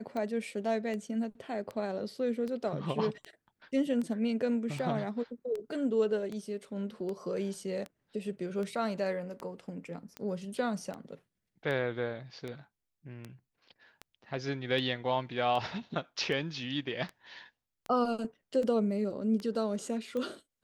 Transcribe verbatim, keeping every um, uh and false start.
快，就时代变迁的太快了，所以说就导致精神层面跟不上，然后就会有更多的一些冲突和一些就是比如说上一代人的沟通这样子，我是这样想的。对对对，是，嗯，还是你的眼光比较全局一点。呃，这倒没有，你就当我瞎说。